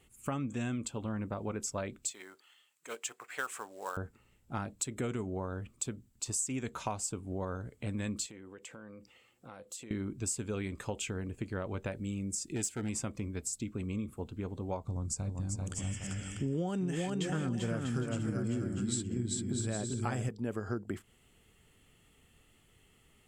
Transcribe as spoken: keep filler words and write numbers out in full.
from them to learn about what it's like to go to prepare for war, uh, to go to war, to to see the costs of war, and then to return uh, to the civilian culture and to figure out what that means is for me something that's deeply meaningful to be able to walk alongside, alongside them. them. One, one term that I've heard you use is, is that I had never heard before.